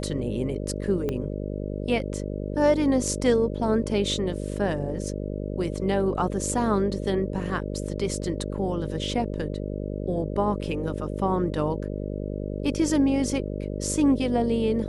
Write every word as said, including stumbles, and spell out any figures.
monotony in its cooing, yet heard in a still plantation of firs, with no other sound than perhaps the distant call of a shepherd or barking of a farm dog. It is a music singularly in